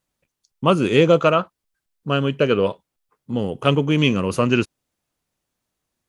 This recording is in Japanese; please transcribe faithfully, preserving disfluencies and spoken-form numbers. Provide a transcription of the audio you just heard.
まず映画から、前も言ったけど、もう韓国移民がロサンゼルス